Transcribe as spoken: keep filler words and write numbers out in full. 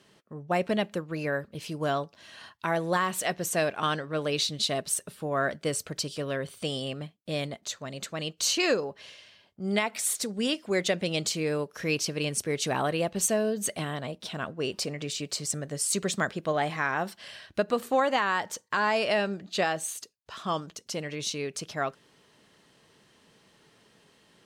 wiping up the rear, if you will, our last episode on relationships for this particular theme in twenty twenty-two. Next week, we're jumping into creativity and spirituality episodes, and I cannot wait to introduce you to some of the super smart people I have. But before that, I am just pumped to introduce you to Carol.